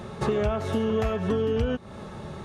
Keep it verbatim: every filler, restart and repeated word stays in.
से आंसू अब